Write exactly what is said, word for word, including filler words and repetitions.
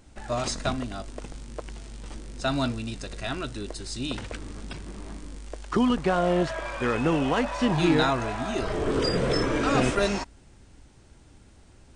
Boss coming up. Someone we need the camera dude to see. Cool it, guys. There are no lights in here. Now reveal. Our friend